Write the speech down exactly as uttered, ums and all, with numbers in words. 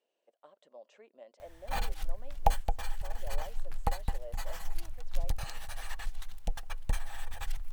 with optimal treatment and no additional maintenance. Find a licensed specialist and see if it's right for you.